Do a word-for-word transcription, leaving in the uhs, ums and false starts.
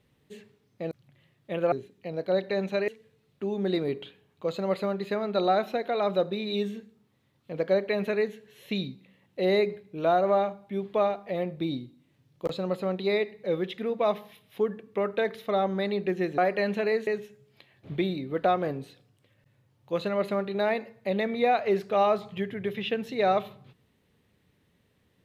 and, and, the, and the correct answer is two millimeter. Question number seventy-seven. The life cycle of the bee is, and the correct answer is C. Egg, larva, pupa and bee. Question number seventy-eight. Uh, which group of food protects from many diseases? Right answer is, is B. Vitamins. Question number seventy-nine. Anemia is caused due to deficiency of.